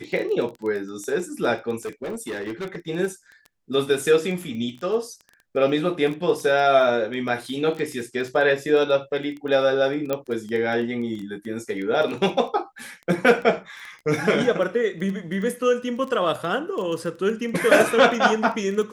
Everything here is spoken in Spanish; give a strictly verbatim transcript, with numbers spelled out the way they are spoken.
genio, pues, o sea, esa es la consecuencia. Yo creo que tienes los deseos infinitos, pero al mismo tiempo, o sea, me imagino que si es que es parecido a la película de Aladino, pues llega alguien y le tienes que ayudar, ¿no? Sí, aparte, vives todo el tiempo trabajando, o sea, todo el tiempo te vas a estar pidiendo y pidiendo